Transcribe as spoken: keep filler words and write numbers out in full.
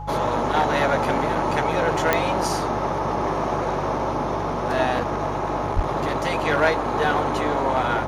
So now they have a commuter, commuter trains that can take you right down to uh,